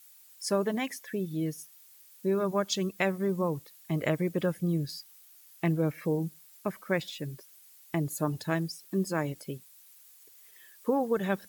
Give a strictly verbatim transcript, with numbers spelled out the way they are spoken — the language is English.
So the next three years, we were watching every vote and every bit of news, and were full of questions and sometimes anxiety. Who would have